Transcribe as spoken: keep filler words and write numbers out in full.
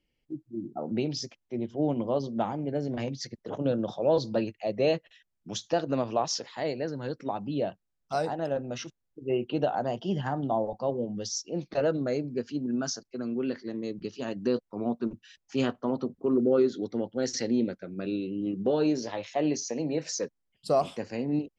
أو بيمسك التليفون غصب عني، لازم هيمسك التليفون لانه خلاص بقت اداه مستخدمه في العصر الحالي، لازم هيطلع بيها. اي. فانا لما اشوف زي كده انا اكيد همنع واقاوم. بس انت لما يبقى فيه بالمثل كده نقول لك لما يبقى فيه عدايه طماطم فيها الطماطم كله بايظ وطماطميه سليمه، طب ما البايظ هيخلي السليم يفسد. انت صح. فاهمني؟